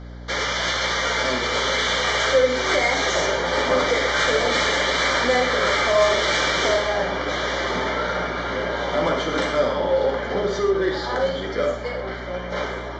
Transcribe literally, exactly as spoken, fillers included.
How much of it now? What sort of this have you got?